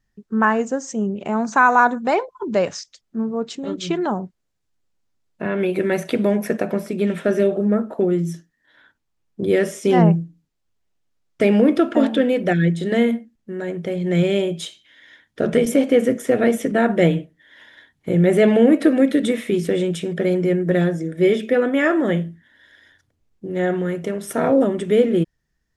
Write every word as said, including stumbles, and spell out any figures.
Mas, assim, é um salário bem modesto. Não vou te mentir, Uhum. não. Ah, amiga, mas que bom que você está conseguindo fazer alguma coisa. E É, assim, tem muita é. oportunidade, né? Na internet. Então, tenho certeza que você vai se dar bem. É, mas é muito, muito difícil a gente empreender no Brasil. Vejo pela minha mãe. Minha mãe tem um salão de beleza.